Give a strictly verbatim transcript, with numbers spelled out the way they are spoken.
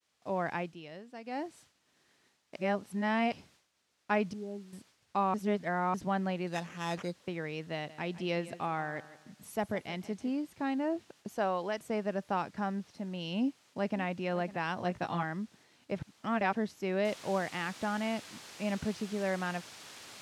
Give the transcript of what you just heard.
or ideas, I guess. It's not ideas. Are, there's one lady that has a theory that ideas are separate entities, kind of. So let's say that a thought comes to me, like an idea like that, like the arm. If I don't pursue it or act on it in a particular amount of